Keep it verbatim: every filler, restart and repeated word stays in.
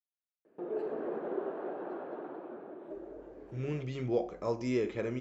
Moonbeam Walk L D A Academy